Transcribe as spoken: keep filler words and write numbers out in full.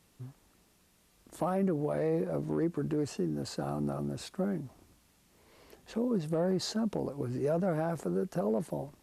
find a way of reproducing the sound on the string. So it was very simple. It was the other half of the telephone.